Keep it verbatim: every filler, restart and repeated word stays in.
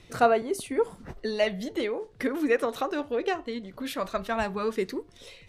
Travailler sur la vidéo que vous êtes en train de regarder. Du coup, je suis en train de faire la voix off et tout.